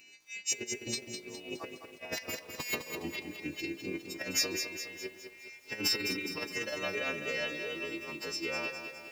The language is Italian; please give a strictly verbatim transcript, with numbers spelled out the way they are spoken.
penso che l'importo della grande a livello di fantasia